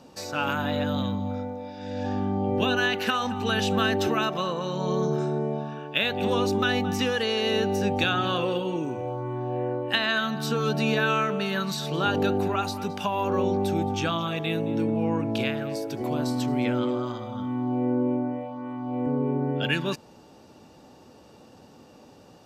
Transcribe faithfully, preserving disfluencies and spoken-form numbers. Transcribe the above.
When I accomplished my travel, it was my duty to go enter the army and slug across the portal to join in the war against Equestria. And it was